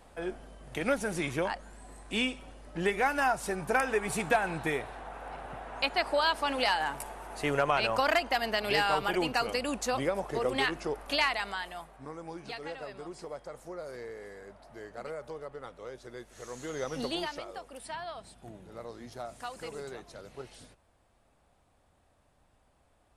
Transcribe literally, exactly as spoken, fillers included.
que no es sencillo, y le gana Central de visitante. Esta jugada fue anulada. Sí, una mano. Eh, correctamente anulada Martín Cauterucho. Digamos que por Cauterucho, una clara mano. No le hemos dicho todavía, Cauterucho va a estar fuera de, de carrera todo el campeonato. ¿eh? Se, le, se rompió ligamentos cruzados. ¿Ligamentos cruzados? Uh, de la rodilla, Cauterucho. Creo que derecha. Después...